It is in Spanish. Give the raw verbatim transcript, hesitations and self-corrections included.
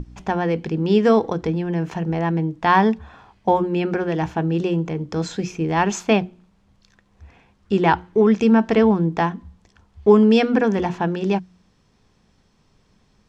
estaba deprimido o tenía una enfermedad mental o un miembro de la familia intentó suicidarse. Y la última pregunta, ¿un miembro de la familia